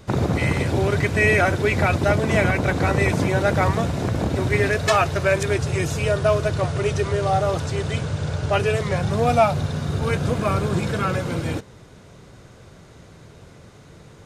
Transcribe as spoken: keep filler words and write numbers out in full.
ਤੇ ਹੋਰ ਕਿਤੇ ਹਰ ਕੋਈ ਕਰਦਾ ਵੀ ਨਹੀਂ ਹੈਗਾ ਟਰੱਕਾਂ ਦੇ ਏਸੀਆਂ ਦਾ ਕੰਮ, ਕਿਉਂਕਿ ਜਿਹੜੇ ਭਾਰਤ ਬੈਂਚ ਵਿੱਚ ਏਸੀ ਆਉਂਦਾ ਉਹ ਤਾਂ ਕੰਪਨੀ ਜ਼ਿੰਮੇਵਾਰ ਆ ਉਸ ਚੀਜ਼ ਦੀ, ਪਰ ਜਿਹੜੇ ਮੈਨੂਅਲ ਆ ਉਹ ਇੱਥੋਂ ਬਾਹਰੋਂ ਹੀ ਕਰਾਉਣੇ ਪੈਂਦੇ ਨੇ।